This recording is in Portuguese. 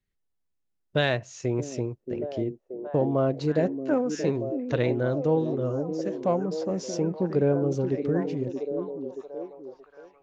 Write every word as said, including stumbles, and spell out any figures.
É, sim, sim. Tem que tomar diretão, assim. Treinando ou não, você toma suas cinco gramas ali por dia.